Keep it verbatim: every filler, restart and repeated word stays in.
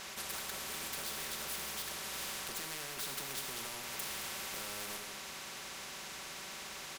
Potem je, jsem tomu spoznal,